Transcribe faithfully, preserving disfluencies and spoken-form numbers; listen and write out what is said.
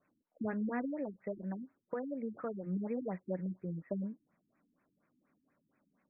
Juan Mario Laserna fue el hijo de Mario Laserna Pinzón.